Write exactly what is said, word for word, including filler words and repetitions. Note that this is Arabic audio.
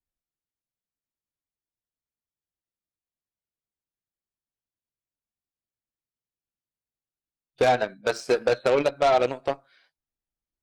فعلا. بس بس اقول لك بقى على نقطه.